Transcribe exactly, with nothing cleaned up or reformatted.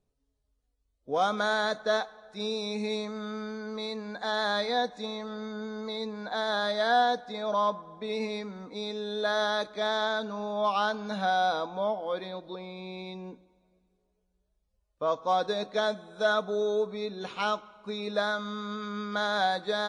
وما تأتيهم من آية من آيات ربهم إلا كانوا عنها معرضين فقد كذبوا بالحق لما جاءوا